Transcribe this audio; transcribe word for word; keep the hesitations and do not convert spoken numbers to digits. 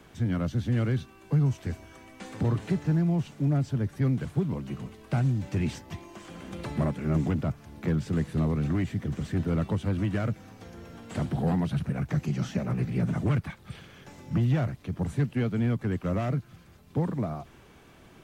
Señoras y señores, oiga usted, ¿por qué tenemos una selección de fútbol, digo, tan triste? Bueno, teniendo en cuenta que el seleccionador es Luis y que el presidente de la cosa es Villar, tampoco vamos a esperar que aquello sea la alegría de la huerta. Villar, que por cierto ya ha tenido que declarar por la